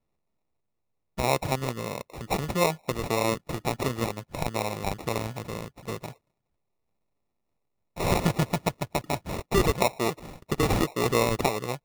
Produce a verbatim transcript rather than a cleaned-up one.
然后他们的很通车，或者说就当政治上能看到缆车人或者之类的。这是他活，这跟是活的差不多。